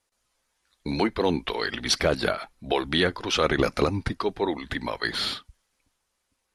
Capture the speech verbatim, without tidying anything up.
Muy pronto el "Vizcaya" volvía a cruzar el Atlántico por última vez.